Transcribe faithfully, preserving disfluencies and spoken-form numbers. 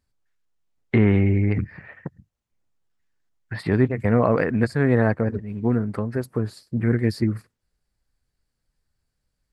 Eh, pues yo diría que no. A ver, no se me viene a la cabeza ninguno, entonces pues yo creo que sí.